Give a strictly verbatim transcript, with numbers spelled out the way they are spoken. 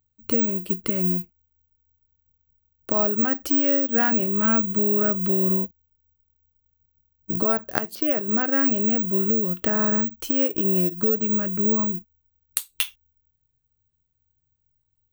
tenge ki tenge. Pol ma tye rangi ma buraburu. Got acel ma rangine bulu otara tye i nge godi madwong.